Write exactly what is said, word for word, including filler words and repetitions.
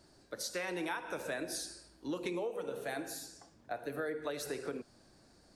But standing at the fence, looking over the fence at the very place they couldn't